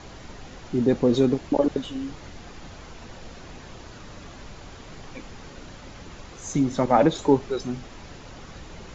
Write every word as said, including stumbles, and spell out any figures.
E depois eu dou uma olhadinha. Sim, são vários corpos, né?